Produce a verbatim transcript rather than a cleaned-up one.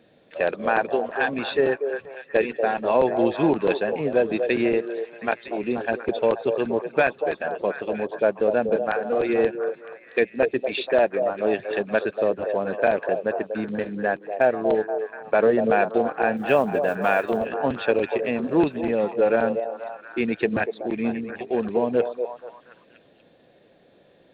کرد. مردم همیشه در این صحنه‌ها حضور داشتن. این وظیفه مسئولین هست که پاسخ مثبت بدن. پاسخ مثبت دادن به معنای خدمت بیشتر، به معنای خدمت صادقانه‌تر، خدمت بی‌منت‌تر رو برای مردم انجام بدن. مردم اون چرا که امروز نیاز دارن اینی که مسئولین عنوان